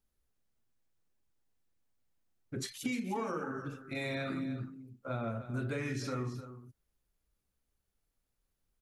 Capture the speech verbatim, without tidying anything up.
It's a key word in uh, the days of